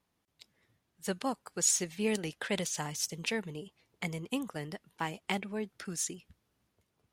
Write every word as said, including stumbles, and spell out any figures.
The book was severely criticized in Germany and in England by Edward Pusey.